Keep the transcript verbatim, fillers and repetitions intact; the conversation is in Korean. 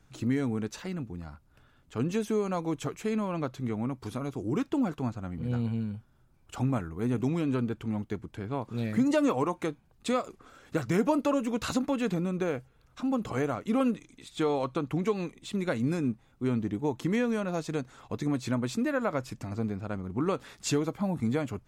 김혜영 의원의 차이는 뭐냐. 전재수 의원하고 최인호 의원 같은 경우는 부산에서 오랫동안 활동한 사람입니다. 음흠. 정말로. 왜냐 노무현 전 대통령 때부터 해서 네. 굉장히 어렵게 제가 야 네 번 떨어지고 다섯 번째 됐는데 한 번 더 해라. 이런 저 어떤 동정 심리가 있는 의원들이고 김혜영 의원은 사실은 어떻게 보면 지난번 신데렐라 같이 당선된 사람이거든요. 물론 지역에서 평은 굉장히 좋,